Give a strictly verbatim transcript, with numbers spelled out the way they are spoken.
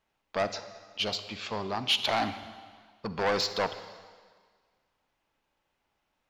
But just before lunchtime, the boy stopped